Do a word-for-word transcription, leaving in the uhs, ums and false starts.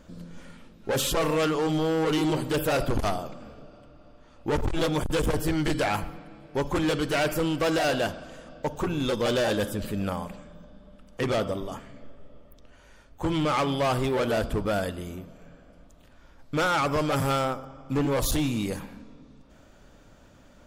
وشر الأمور محدثاتها وكل محدثة بدعة وكل بدعة ضلالة وكل ضلالة في النار. عباد الله، كن مع الله ولا تبالي، ما أعظمها من وصية